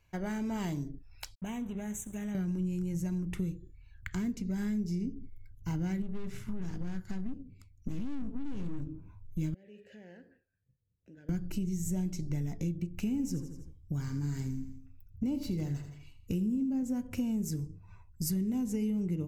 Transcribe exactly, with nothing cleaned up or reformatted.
Ab'amaanyi bangi baasigala bamunyenyeza mutwe anti bangi abaali beefuula abaakabi naye enguli eno yabaleka nga bakkiriza nti ddala Eddy Kenzo w'amaanyi. N'ekirala ennyimba za Kenzo zonna zeeyongera